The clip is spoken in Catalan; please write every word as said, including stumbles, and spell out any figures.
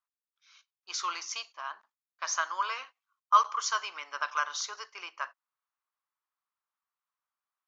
i sol·liciten que s'anul·li el procediment de declaració d'utilitat